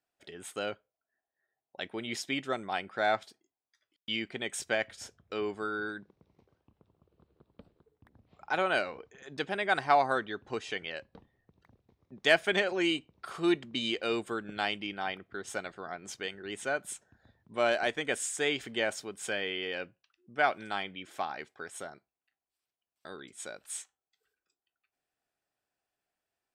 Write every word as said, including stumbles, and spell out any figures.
is, though. Like, when you speedrun Minecraft, you can expect over... I don't know, depending on how hard you're pushing it, definitely could be over ninety-nine percent of runs being resets, but I think a safe guess would say about ninety-five percent are resets.